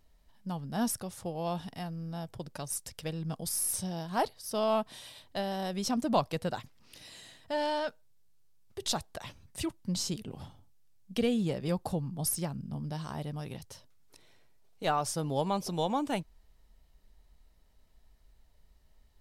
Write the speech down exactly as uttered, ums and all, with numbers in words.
navnet skal få en podcastkveld med oss her, så eh, vi kommer tilbake til det. Eh, budsjettet, fjorten kilo. Greier vi å komme oss gjennom det her, Margret? Ja, så må man, så må man tenke.